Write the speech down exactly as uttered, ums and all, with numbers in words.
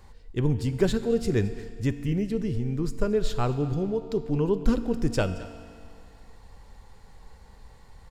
এবং জিজ্ঞাসা করেছিলেন যে তিনি যদি হিন্দুস্তানের সার্বভৌমত্ব পুনরুদ্ধার করতে চান